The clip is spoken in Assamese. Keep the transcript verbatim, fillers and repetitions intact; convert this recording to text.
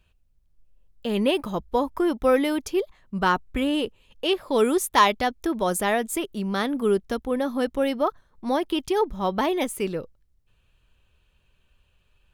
এনে ঘপহকৈ ওপৰলৈ উঠিল! বাপৰে! এই সৰু ষ্টাৰ্টআপটো বজাৰত যে ইমান গুৰুত্বপূৰ্ণ হৈ পৰিব মই কেতিয়াও ভবাই নাছিলো।